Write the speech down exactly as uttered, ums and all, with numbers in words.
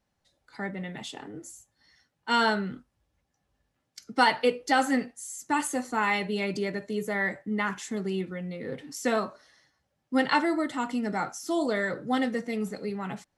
carbon emissions. Um, but it doesn't specify the idea that these are naturally renewed. So whenever we're talking about solar, one of the things that we want to